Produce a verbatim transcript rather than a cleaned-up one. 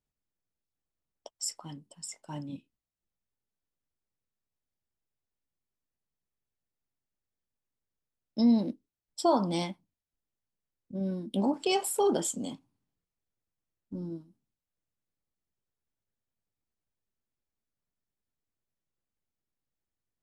確かに、確かに。うん。そうね。うん。動きやすそうだしね。うん。